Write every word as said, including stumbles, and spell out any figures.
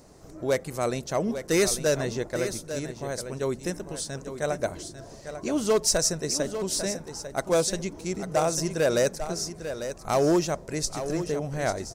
o equivalente a um terço da energia que ela adquire, corresponde a oitenta por cento do que ela gasta. E os outros sessenta e sete por cento, a Coelce adquire das hidrelétricas, a hoje a preço de trinta e um reais.